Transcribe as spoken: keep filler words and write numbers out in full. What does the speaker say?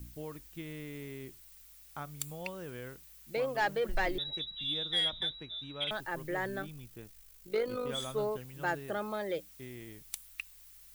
porque a mi modo de ver, Benga cuando un presidente pierde la perspectiva de sus propios límites, estoy hablando en términos de, eh,